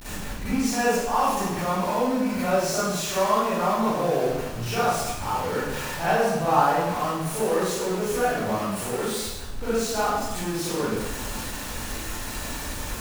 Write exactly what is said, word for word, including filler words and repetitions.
These has often come only because some strong and on the whole just power has by on force or the threat of on force put a stop to his order.